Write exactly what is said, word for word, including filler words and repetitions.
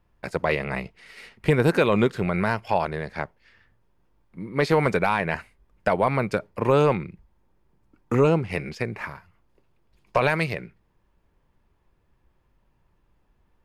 อาจจะไปยังไงเพียงแต่ถ้าเกิดเรานึกถึงมันมากพอเนี่ยนะครับไม่ใช่ว่ามันจะได้นะแต่ว่ามันจะเริ่มเริ่มเห็นเส้นทางตอนแรกไม่เห็น